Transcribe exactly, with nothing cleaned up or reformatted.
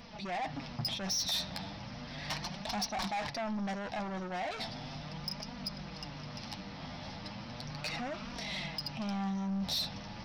yet. Just pass that back down the middle out of the way. Okay, and